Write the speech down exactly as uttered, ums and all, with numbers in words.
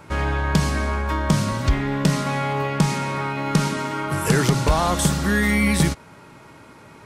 There's a box of greasy